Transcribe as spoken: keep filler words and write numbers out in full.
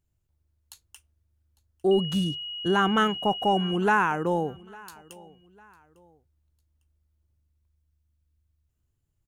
Ògì la máa ń kọ́kọ́ mu láàárọ̀.